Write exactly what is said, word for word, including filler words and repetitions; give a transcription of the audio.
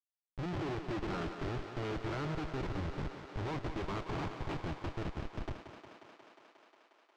L'isolo integrante è Grande Perduto, a volte chiamato